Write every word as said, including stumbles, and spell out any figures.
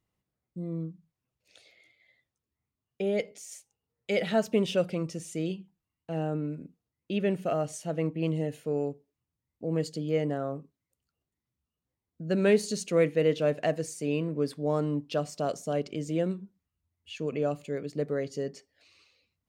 Mm. It's it has been shocking to see, um, even for us having been here for almost a year now. The most destroyed village I've ever seen was one just outside Izium, shortly after it was liberated.